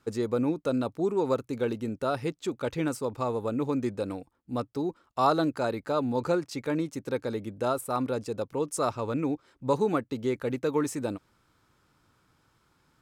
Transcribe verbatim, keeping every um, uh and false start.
ಔರಂಗಜೇಬನು ತನ್ನ ಪೂರ್ವವರ್ತಿಗಳಿಗಿಂತ ಹೆಚ್ಚು ಕಠಿಣ ಸ್ವಭಾವವನ್ನು ಹೊಂದಿದ್ದನು ಮತ್ತು ಆಲಂಕಾರಿಕ ಮೊಘಲ್ ಚಿಕಣಿ ಚಿತ್ರಕಲೆಗಿದ್ದ ಸಾಮ್ರಾಜ್ಯದ ಪ್ರೋತ್ಸಾಹವನ್ನು ಬಹುಮಟ್ಟಿಗೆ ಕಡಿತಗೊಳಿಸಿದನು.